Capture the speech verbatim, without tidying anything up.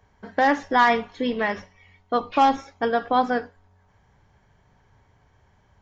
first-line treatments for post-menopausal